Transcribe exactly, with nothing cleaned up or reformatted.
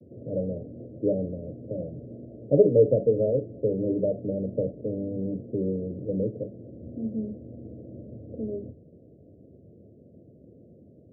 I don't know, beyond that. Um, I think makeup is art, so maybe that's manifesting to the makeup. Mm-hmm. Mm-hmm.